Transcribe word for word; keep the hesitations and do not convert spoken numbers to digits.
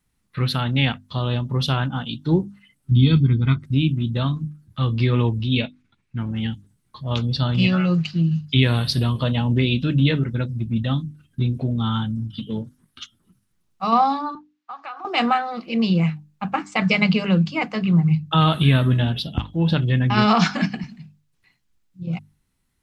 perusahaannya ya. Kalau yang perusahaan A itu dia bergerak di bidang eh, geologi ya namanya. Kalau misalnya Geologi. iya, sedangkan yang B itu dia bergerak di bidang lingkungan gitu. Oh, oh kamu memang ini ya, apa sarjana geologi atau gimana? Ah iya benar, aku sarjana geologi. Oh, iya.